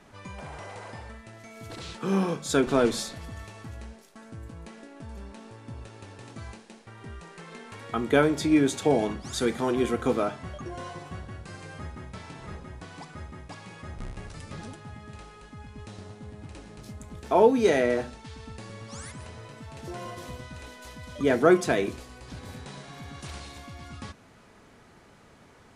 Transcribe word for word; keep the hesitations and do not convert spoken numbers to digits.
So close. I'm going to use Taunt, so he can't use Recover. Oh yeah! Yeah, Rotate.